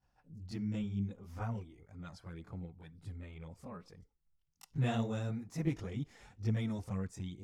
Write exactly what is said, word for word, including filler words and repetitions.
domain value, and that's why they come up with domain authority. Now, um, typically, domain authority